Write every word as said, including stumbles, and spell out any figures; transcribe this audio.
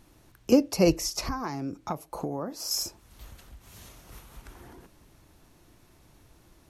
It takes time, of course.